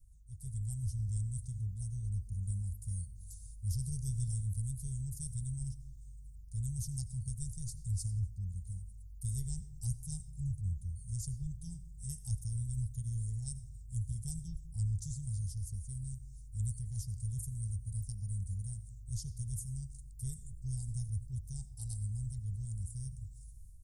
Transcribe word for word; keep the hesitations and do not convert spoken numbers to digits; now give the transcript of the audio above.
es que tengamos un diagnóstico claro de los problemas que hay. Nosotros desde el Ayuntamiento de Murcia tenemos, tenemos unas competencias en salud pública que llegan hasta un punto, y ese punto es hasta donde hemos querido llegar, implicando a muchísimas asociaciones, en este caso el teléfono de la esperanza, para integrar esos teléfonos que puedan dar respuesta a la demanda que puedan hacer